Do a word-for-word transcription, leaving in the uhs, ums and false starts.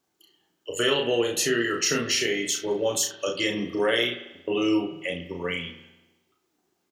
Available interior trim shades were once again gray, blue, and green.